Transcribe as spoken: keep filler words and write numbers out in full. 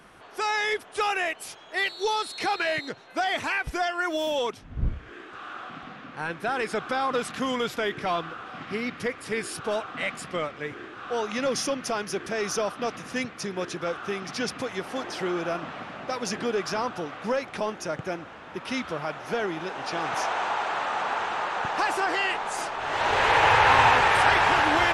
They've done it! It was coming! They have their reward! And that is about as cool as they come. He picked his spot expertly. Well, you know, sometimes it pays off not to think too much about things, just put your foot through it, and that was a good example. Great contact, and the keeper had very little chance. Has a hit!